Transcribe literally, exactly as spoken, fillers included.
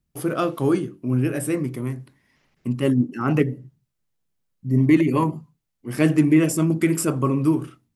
فرقه قويه ومن غير اسامي كمان. انت ال... عندك ديمبلي، اه. وخالد ديمبلي اصلا ممكن يكسب بالون دور.